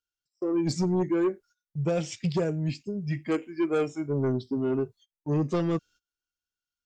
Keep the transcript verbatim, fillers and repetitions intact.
Sonra yüzümü yıkayıp derse gelmiştim. Dikkatlice dersi dinlemiştim yani. Unutamadım.